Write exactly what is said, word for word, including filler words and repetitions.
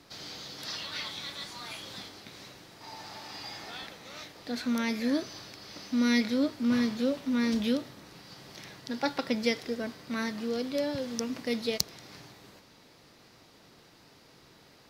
Terus maju, maju, maju, maju. Dapat pakai jet gitu kan, maju aja, belum pakai jet.